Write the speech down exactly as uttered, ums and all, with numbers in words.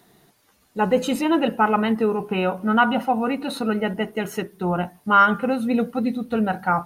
La decisione del Parlamento europeo non abbia favorito solo gli addetti al settore, ma anche lo sviluppo di tutto il mercato.